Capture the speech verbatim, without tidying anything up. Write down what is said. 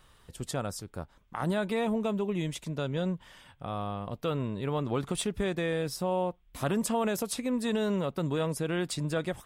좋지 않았을까. 만약에 홍 감독을 유임시킨다면 어, 어떤 이런 월드컵 실패에 대해서 다른 차원에서 책임지는 어떤 모양새를 진작에 확